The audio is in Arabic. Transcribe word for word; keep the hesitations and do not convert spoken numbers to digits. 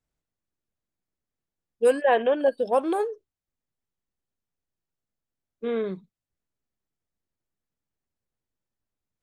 نونا نونا صغنن. امم.